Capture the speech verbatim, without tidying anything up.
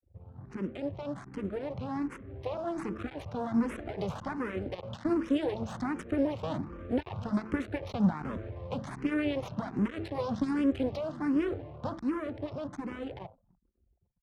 From infants to grandparents, families across Columbus are discovering that true healing starts from within, not from a prescription bottle. Experience what natural healing can do for you. Book your appointment today at